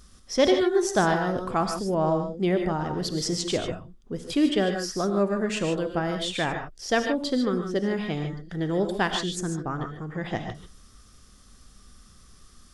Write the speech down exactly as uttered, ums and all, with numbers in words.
Sitting on the stile across the wall nearby was Missus Joe, with two jugs slung over her shoulder by a strap, several tin mugs in her hand, and an old-fashioned sunbonnet on her head.